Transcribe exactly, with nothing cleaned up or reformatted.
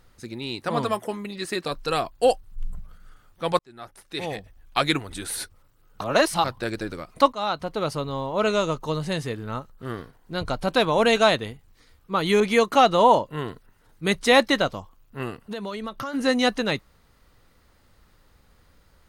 時にたまたまコンビニで生徒あったら、うん、お頑張ってなってあげるもんジュースあれさ買ってあげたりとかとか、例えばその俺が学校の先生でな、うん、なんか例えば俺がやでまあ遊戯王カードをめっちゃやってたと、うん、でも今完全にやってない